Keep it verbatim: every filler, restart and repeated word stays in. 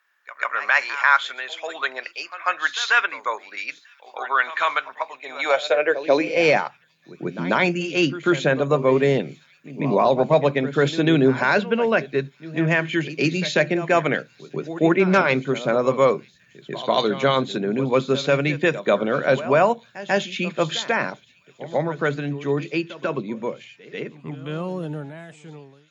Governor Maggie Hassan is holding an eight hundred seventy vote lead over incumbent Republican U S Senator Kelly Ayotte, with ninety-eight percent of the vote in. Meanwhile, Republican Chris Sununu has been elected New Hampshire's eighty-second governor, with forty-nine percent of the vote. His father, John Sununu, was the seventy-fifth governor, as well as chief of staff to former President George H W Bush. Dave? Bill, internationally.